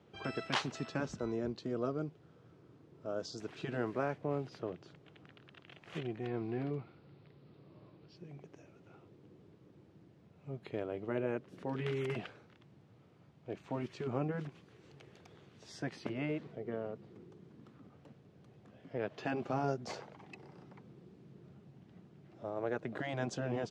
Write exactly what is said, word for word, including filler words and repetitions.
Quick efficiency test on the N T eleven. Uh, this is the pewter and black one, so it's pretty damn new. Let's see if I can get that without. Okay, like right at forty, like forty-two hundred. sixty-eight. I got I got ten pods. Um, I got the green insert in here.